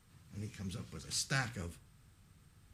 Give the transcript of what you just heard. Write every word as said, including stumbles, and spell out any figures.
And he comes up with a stack of